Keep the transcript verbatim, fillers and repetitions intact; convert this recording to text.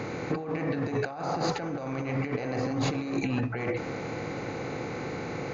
reported that the caste system dominated an essentially illiterate